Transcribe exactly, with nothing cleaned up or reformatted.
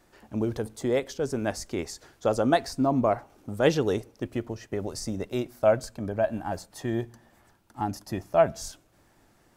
And we would have two extras in this case. So as a mixed number, visually, the pupil should be able to see that eight thirds can be written as two and two thirds.